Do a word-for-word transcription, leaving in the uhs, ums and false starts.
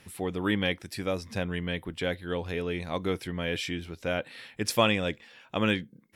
for the remake, the two thousand ten remake with Jackie Earle Haley. I'll go through my issues with that. It's funny, like I'm going to